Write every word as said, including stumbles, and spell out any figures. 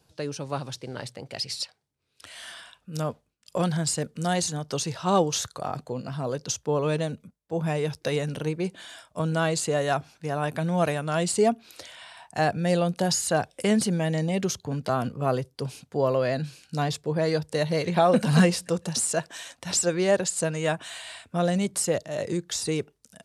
Johtajuus on vahvasti naisten käsissä. No onhan se naisena tosi hauskaa, kun hallituspuolueiden puheenjohtajien rivi on naisia ja vielä aika nuoria naisia. Meillä on tässä ensimmäinen eduskuntaan valittu puolueen naispuheenjohtaja Heidi Hautala istuu tässä, tässä vieressäni ja mä olen itse yksi